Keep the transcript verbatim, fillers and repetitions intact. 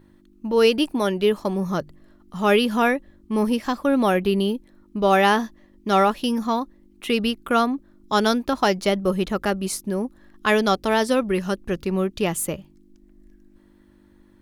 বৈদিক মন্দিৰসমূহত হৰিহৰ, মহিষাসুৰমৰ্দিনী, বৰাহ, নৰসিংহ, ত্ৰিবিক্ৰম, অনন্ত শয্যাত বহি থকা বিষ্ণু আৰু নটৰাজৰ বৃহৎ প্ৰতিমূৰ্তি আছে।